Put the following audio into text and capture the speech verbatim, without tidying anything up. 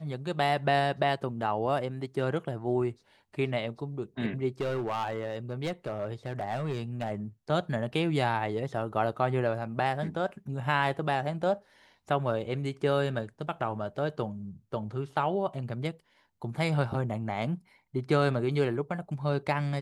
Những cái ba ba ba tuần đầu á em đi chơi rất là vui, khi nào em cũng được em Ừ. đi chơi hoài à. Em cảm giác trời ơi, sao đảo vậy, ngày Tết này nó kéo dài vậy, sợ gọi là coi như là thành ba tháng Tết, hai tới ba tháng Tết. Xong rồi em đi chơi mà tới bắt đầu mà tới tuần tuần thứ sáu á, em cảm giác cũng thấy hơi hơi nản nản. Đi chơi mà kiểu như là lúc đó nó cũng hơi căng